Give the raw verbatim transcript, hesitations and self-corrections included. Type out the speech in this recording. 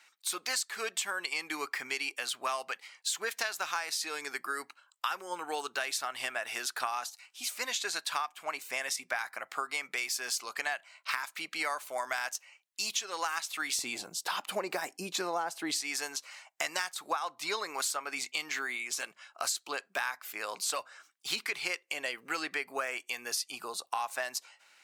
So this could turn into a committee as well, but Swift has the highest ceiling of the group. I'm willing to roll the dice on him at his cost. He's finished as a top twenty fantasy back on a per-game basis, looking at half P P R formats each of the last three seasons. Top twenty guy each of the last three seasons, and that's while dealing with some of these injuries and a split backfield. So he could hit in a really big way in this Eagles offense.